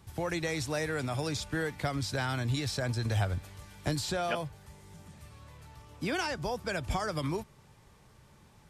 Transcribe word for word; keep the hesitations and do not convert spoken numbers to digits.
forty days later, and the Holy Spirit comes down, and he ascends into heaven. And so, yep. you and I have both been a part of a movement